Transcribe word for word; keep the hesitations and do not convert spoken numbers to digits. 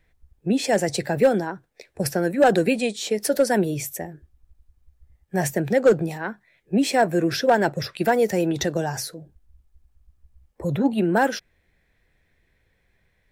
Misia, zaciekawiona, postanowiła dowiedzieć się, co to za miejsce. Następnego dnia Misia wyruszyła na poszukiwanie tajemniczego lasu. Po długim marszu